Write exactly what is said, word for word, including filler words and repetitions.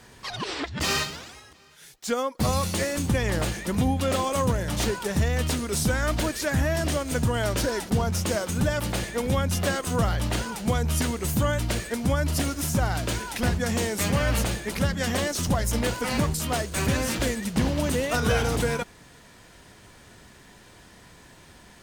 Jump up and down and move it all around. Shake your hand to the sound, put your hands on the ground. Take one step left and one step right. One to the front and one to the side. Clap your hands once and clap your hands twice. And if it looks like this, then you're doing it a little bit.